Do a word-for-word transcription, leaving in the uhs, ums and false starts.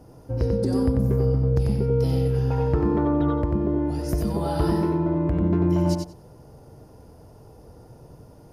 Don't forget that I was the one that you